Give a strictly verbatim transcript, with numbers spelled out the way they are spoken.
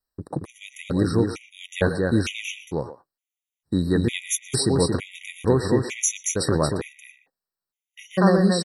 і жовтий одяг і житло. І єдиний спосіб отримати гроші – працювати.